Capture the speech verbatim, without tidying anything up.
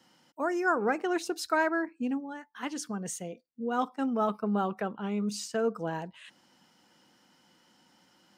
or you're a regular subscriber, you know what? I just want to say welcome, welcome, welcome. I am so glad